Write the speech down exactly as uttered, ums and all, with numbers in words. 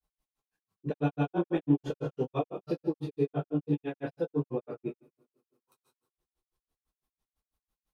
dalam homosexual se considera un cineasta controvertit.